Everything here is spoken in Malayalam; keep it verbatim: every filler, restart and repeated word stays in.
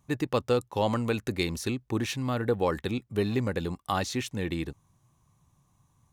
രണ്ടായിരത്തി പത്ത് കോമൺവെൽത്ത് ഗെയിംസിൽ പുരുഷന്മാരുടെ വോൾട്ടിൽ വെള്ളി മെഡലും ആശിഷ് നേടിയിരുന്നു.